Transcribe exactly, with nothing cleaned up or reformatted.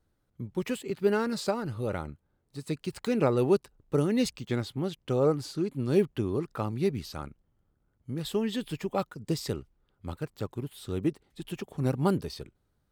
بہٕ چھس اطمینانہٕ سان حٲران ز ژےٚ کتھ کٔنۍ رلٲوِتھ پرٛٲنس کچنس منٛز ٹٲلن سۭتۍ نٔوۍ ٹٲل کامیٲبی سان۔ مےٚ سوٗنچ ز ژٕ چھکھ اکھ دٔسل، مگر ژےٚ کوٚرتھ ثٲبت ز ژٕ چھکھ ہنر مند دٔسل۔